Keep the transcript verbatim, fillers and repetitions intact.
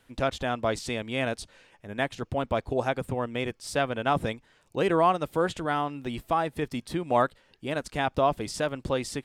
touchdown by Sam Yanitz, and an extra point by Cole Hagethorn made it seven to nothing. Later on in the first, around the five fifty-two mark, Yanitz capped off a seven-play,